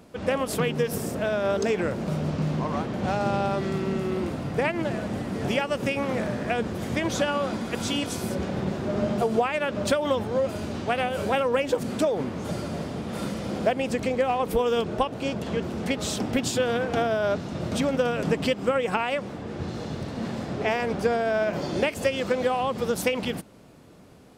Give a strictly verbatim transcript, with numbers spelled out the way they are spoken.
We'll demonstrate this uh, later. All right. Um, then the other thing, uh, thin shell achieves a wider tone of wider, wider range of tone. That means you can go out for the pop gig, you pitch, pitch, uh, uh, tune the, the kit very high, and uh, next day you can go out with the same kit